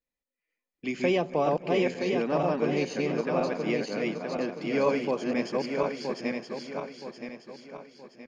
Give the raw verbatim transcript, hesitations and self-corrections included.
Li feia por que, si donava beneficis de l'experiència, el tio fos més escàs.